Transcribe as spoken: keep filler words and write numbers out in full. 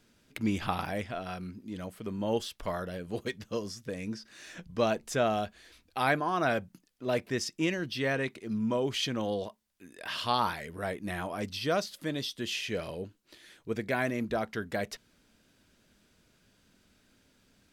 me high. Um, you know, for the most part, I avoid those things. But uh, I'm on a like this energetic, emotional high right now. I just finished a show with a guy named Doctor Gaetano